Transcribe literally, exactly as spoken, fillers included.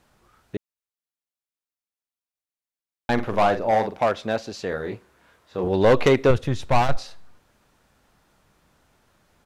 The design provides all the parts necessary. So we'll locate those two spots.